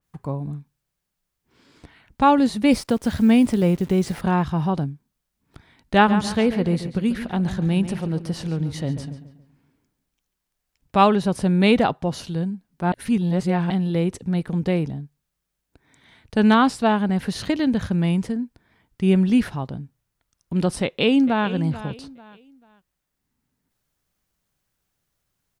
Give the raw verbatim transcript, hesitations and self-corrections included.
voorkomen. Paulus wist dat de gemeenteleden deze vragen hadden. Daarom schreef hij deze brief aan de gemeente van de Thessalonicenzen. Paulus had zijn mede-apostelen, waar Files en leed mee kon delen. Daarnaast waren er verschillende gemeenten die hem lief hadden, omdat zij één waren in God.